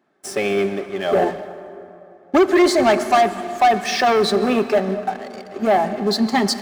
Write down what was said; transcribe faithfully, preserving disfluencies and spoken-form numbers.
Sane, you know. Yeah. We're producing like five five shows a week, and uh, yeah, it was intense.